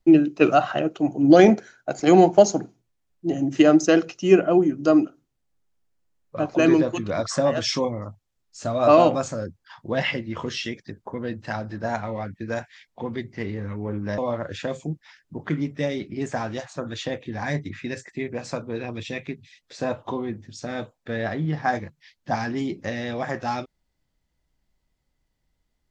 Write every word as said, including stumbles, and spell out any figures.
اللي بتبقى حياتهم اونلاين هتلاقيهم انفصلوا. يعني في امثال كتير قوي قدامنا، بقى هتلاقي كل من ده كتر بيبقى بسبب حياتهم. الشهرة، سواء بقى اه مثلا واحد يخش يكتب كومنت عند ده أو عند ده كومنت، واللي هو شافه ممكن يتضايق يزعل يحصل مشاكل عادي. في ناس كتير بيحصل بينها مشاكل بسبب كومنت، بسبب آه، أي حاجة، تعليق، آه، واحد عمل